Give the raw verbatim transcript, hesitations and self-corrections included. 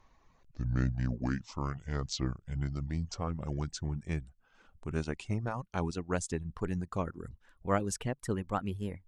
They made me wait for an answer, and in the meantime I went to an inn. But as I came out, I was arrested and put in the guard room, where I was kept till they brought me here.